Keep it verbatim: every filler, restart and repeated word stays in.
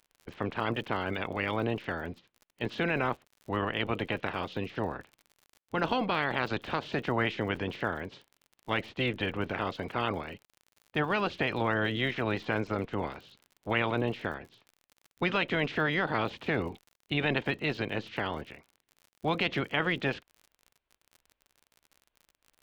from time to time at Whalen Insurance, and soon enough we were able to get the house insured. When a home buyer has a tough situation with insurance, like Steve did with the house in Conway, their real estate lawyer usually sends them to us, Whalen Insurance. We'd like to insure your house too, even if it isn't as challenging. We'll get you every disc